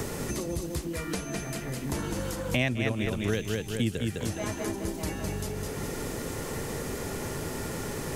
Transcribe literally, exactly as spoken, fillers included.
And we and don't need a bridge, bridge either. either.